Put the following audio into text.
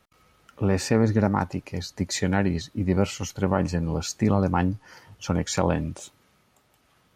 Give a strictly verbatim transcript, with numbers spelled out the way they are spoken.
Les seves gramàtiques, diccionaris i diversos treballs en l'estil alemany són excel·lents.